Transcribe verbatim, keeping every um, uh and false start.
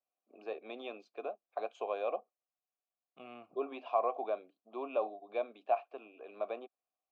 زي مينيونز كده، حاجات صغيره، امم دول بيتحركوا جنبي. دول لو جنبي تحت ال- المباني